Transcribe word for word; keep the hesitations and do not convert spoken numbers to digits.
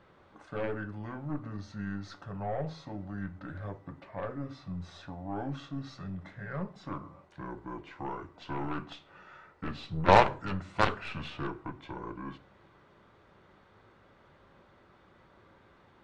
Fatty liver disease can also lead to hepatitis and cirrhosis and cancer. Yeah, that's right. So it's, it's not infectious hepatitis.